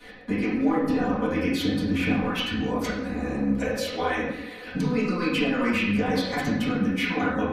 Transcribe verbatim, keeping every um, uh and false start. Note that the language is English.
They get worn down when they get sent to the showers too often, and that's why Louie Louie Generation guys have to turn the charm up